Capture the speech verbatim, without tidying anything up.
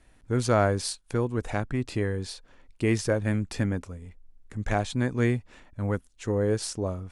Those eyes, filled with happy tears, gazed at him timidly, compassionately, and with joyous love.